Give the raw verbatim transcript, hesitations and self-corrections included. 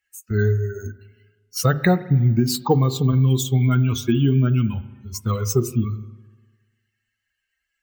Este, saca un disco más o menos un año sí y un año no. Este, a veces lo,